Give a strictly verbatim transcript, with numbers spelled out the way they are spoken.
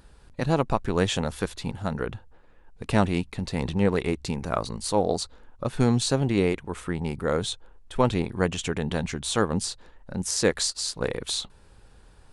It had a population of fifteen hundred. The county contained nearly eighteen thousand souls, of whom seventy-eight were free Negroes, twenty registered indentured servants, and six slaves.